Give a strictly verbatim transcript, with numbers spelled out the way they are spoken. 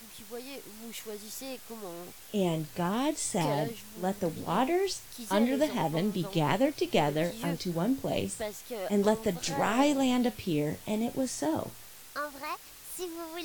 Puis voyez, vous choisissez comment. And God said, let the waters under the heaven be gathered together unto one place, and let the dry land appear, and it was so. En vrai, si vous voulez